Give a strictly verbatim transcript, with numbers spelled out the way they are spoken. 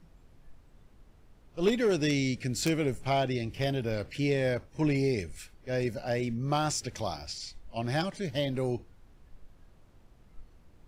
The leader of the Conservative Party in Canada, Pierre Poilievre, gave a masterclass on how to handle